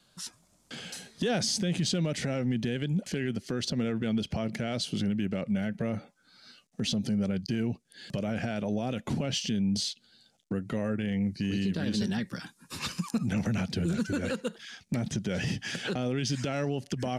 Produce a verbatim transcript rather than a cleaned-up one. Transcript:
Yes, thank you so much for having me, David. I figured the first time I'd ever be on this podcast was going to be about NAGPRA or something that I do. But I had a lot of questions regarding the... We can dive into NAGPRA. No, we're not doing that today. Not today. Uh, the recent direwolf debacle